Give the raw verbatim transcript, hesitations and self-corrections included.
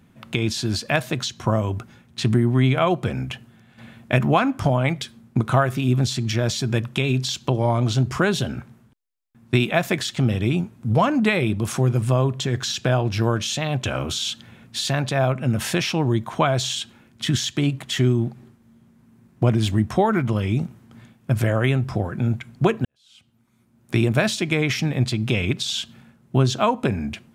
Gates' ethics probe to be reopened. At one point, McCarthy even suggested that Gates belongs in prison. The Ethics Committee, one day before the vote to expel George Santos, sent out an official request to speak to what is reportedly a very important witness. The investigation into Gates was opened